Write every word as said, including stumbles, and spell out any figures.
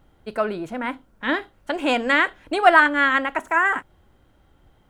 ที่เกาหลีใช่ไหมอ่ะฉันเห็นนะนี่เวลางานนะกัสก้า